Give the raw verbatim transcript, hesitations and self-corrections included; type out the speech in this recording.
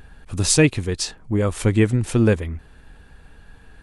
For the sake of it, we are forgiven for living.